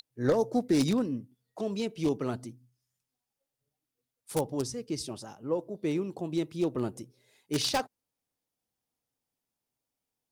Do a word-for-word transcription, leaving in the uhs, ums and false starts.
L'on coupe une, combien pieds au planté? Faut poser question ça. L'on coupe une, combien pieds au planté? Et chaque